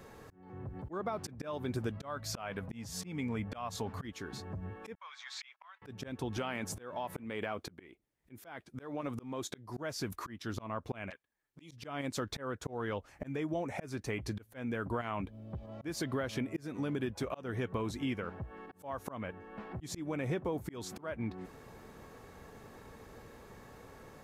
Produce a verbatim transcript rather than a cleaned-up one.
We're about to delve into the dark side of these seemingly docile creatures. Hippos, you see, aren't the gentle giants they're often made out to be. In fact, they're one of the most aggressive creatures on our planet. These giants are territorial, and they won't hesitate to defend their ground. This aggression isn't limited to other hippos either. Far from it. You see, when a hippo feels threatened,